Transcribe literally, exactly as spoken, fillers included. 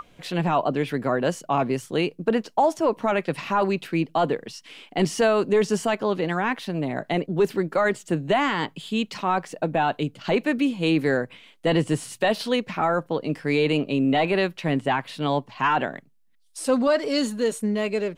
of how others regard us, obviously, but it's also a product of how we treat others. And so there's a cycle of interaction there. And with regards to that, he talks about a type of behavior that is especially powerful in creating a negative transactional pattern. So what is this negative